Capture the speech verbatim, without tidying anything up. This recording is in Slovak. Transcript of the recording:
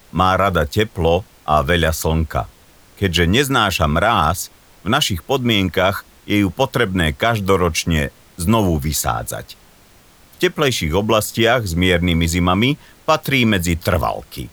Má rada teplo a veľa slnka. Keďže neznáša mráz, v našich podmienkach je ju potrebné každoročne znovu vysádzať. V teplejších oblastiach s miernymi zimami patrí medzi trvalky.